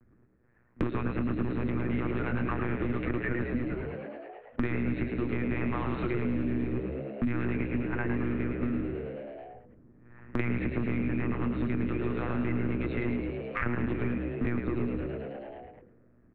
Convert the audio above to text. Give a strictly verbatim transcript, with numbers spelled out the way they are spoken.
우선은 선생님을 이해하는 나를 이렇게 표현했습니다. 내 인식 속에 내 마음속에 있는 내게 계신 하나님을 배우는 내 인식 속에 있는 내 마음속에 있는 여자가 내 인식이 제일 강한 것을 배웠습니다.